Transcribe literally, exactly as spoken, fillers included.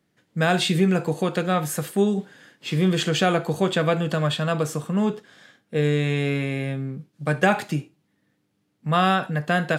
מעל שבעים לקוחות אגב, ספור, שבעים ושלושה לקוחות שעבדנו איתם השנה בסוכנות. בדקתי מה נתן את